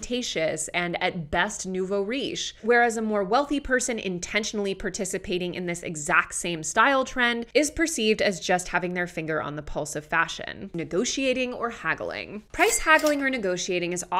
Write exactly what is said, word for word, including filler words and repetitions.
ostentatious and at best nouveau riche, whereas a more wealthy person intentionally participating in this exact same style trend is perceived as just having their finger on the pulse of fashion. Negotiating or haggling. Price haggling or negotiating is